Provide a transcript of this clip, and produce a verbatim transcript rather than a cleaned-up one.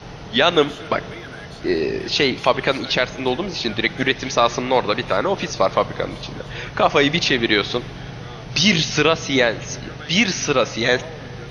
Yanım bak e, şey fabrikanın içerisinde olduğumuz için direkt üretim sahasının orada bir tane ofis var fabrikanın içinde. Kafayı bir çeviriyorsun. Bir sıra C N C. Bir sıra C N C.